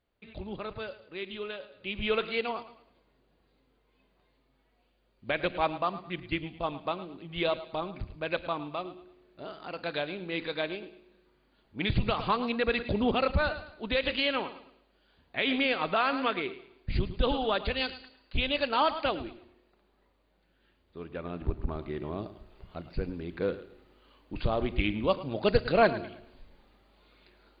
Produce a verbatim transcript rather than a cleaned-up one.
කුණුහරුප radio වල TV වල කියනවා බඩ පම්බම් ජිම් පම්පම් ඉදියාප්පම් බඩ පම්බම් අරක ගනින් මේක ගනින් මිනිසුන්ට අහන් ඉන්න බැරි කුණුහරුප උදේට කියනවා. ඇයි මේ අදාන් වගේ සුද්ධ වූ වචනයක් කියන එක නවත්තවුවේ? ඒතොර ජනාධිපතිතුමා කියනවා හඩ්සන් මේක උසාවි තීන්දුවක් මොකද කරන්නේ?